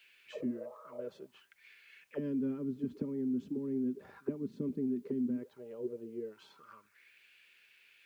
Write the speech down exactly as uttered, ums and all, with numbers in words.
shoot a message. And uh, I was just telling him this morning that that was something that came back to me over the years. Um,